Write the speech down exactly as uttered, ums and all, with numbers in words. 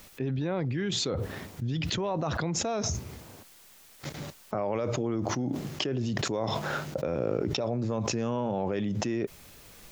Eh bien, Gus, victoire d'Arkansas. Alors là, pour le coup, quelle victoire. euh, quarante à vingt et un, en réalité,